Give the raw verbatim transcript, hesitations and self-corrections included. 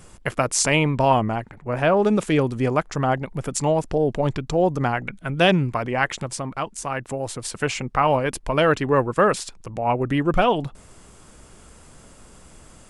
If that same bar magnet were held in the field of the electromagnet with its north pole pointed toward the magnet, and then, by the action of some outside force of sufficient power, its polarity were reversed, the bar would be repelled.